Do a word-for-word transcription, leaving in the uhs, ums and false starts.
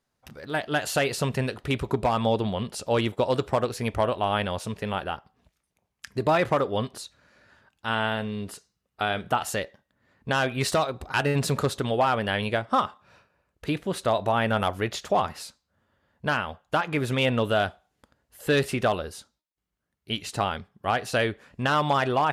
let, let's say it's something that people could buy more than once, or you've got other products in your product line or something like that. They buy a product once, and um, that's it. Now, you start adding some customer wow in there, and you go, huh, people start buying on average twice. Now, that gives me another thirty dollars each time, right? So now my life